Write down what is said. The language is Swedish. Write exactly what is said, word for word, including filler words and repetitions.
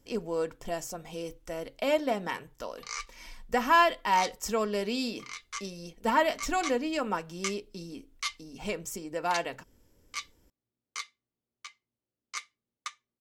i WordPress som heter Elementor. Det här är trolleri i det här är trolleri och magi i i hemsidevärlden.